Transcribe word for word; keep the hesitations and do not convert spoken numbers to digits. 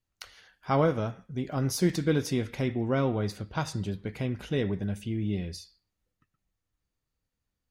However, the unsuitability of cable railways for passengers became clear within a few years.